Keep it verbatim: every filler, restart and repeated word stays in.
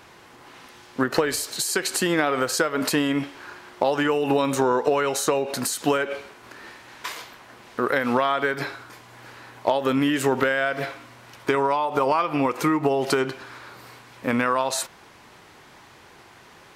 Replaced sixteen out of the seventeen. All the old ones were oil soaked and split and rotted. All the knees were bad. They were all, a lot of them were through bolted, and they're all